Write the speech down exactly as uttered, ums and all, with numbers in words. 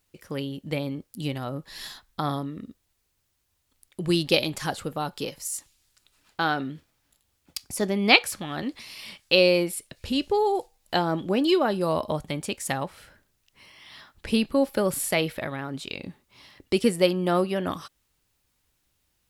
then, you know, um, we get in touch with our gifts. Um, so the next one is people, um, when you are your authentic self, people feel safe around you because they know you're not